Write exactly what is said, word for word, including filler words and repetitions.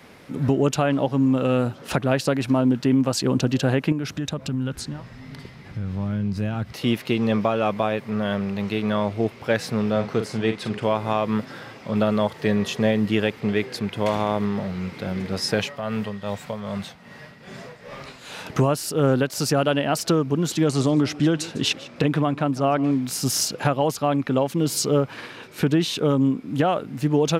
beurteilen, auch im äh, Vergleich, sage ich mal, mit dem, was ihr unter Dieter Hecking gespielt habt im letzten Jahr? Wir wollen sehr aktiv gegen den Ball arbeiten, ähm, den Gegner hochpressen und dann einen kurzen Weg zum Tor haben und dann auch den schnellen, direkten Weg zum Tor haben. Und ähm, das ist sehr spannend und darauf freuen wir uns. Du hast äh, letztes Jahr deine erste Bundesliga-Saison gespielt. Ich denke, man kann sagen, dass es herausragend gelaufen ist äh, für dich. Ähm, ja, wie beurteilst